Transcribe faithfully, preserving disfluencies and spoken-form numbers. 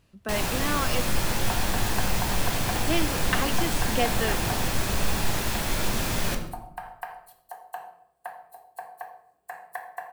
But, you know, it's, I just get the,